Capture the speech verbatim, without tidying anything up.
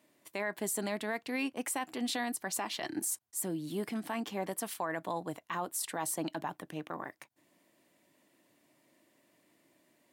Therapists in their directory accept insurance for sessions, so you can find care that's affordable without stressing about the paperwork.